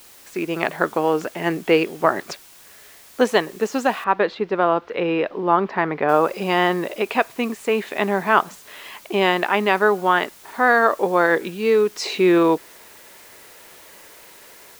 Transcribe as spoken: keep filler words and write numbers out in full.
succeeding at her goals, and they weren't. Listen, this was a habit she developed a long time ago, and it kept things safe in her house. And I never want her or you to